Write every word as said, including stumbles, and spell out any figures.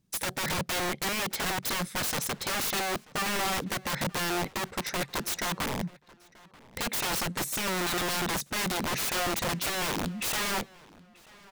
that there had been any attempt of resuscitation or that there had been a protracted struggle. Pictures of the scene in Amanda's body were shown to a jury, showing